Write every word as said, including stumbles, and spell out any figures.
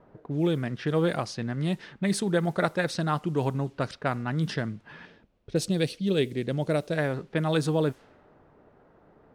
Kvůli Menšinovi a Synemě nejsou demokraté v Senátu dohodnout takřka na ničem. Přesně ve chvíli, kdy demokraté finalizovali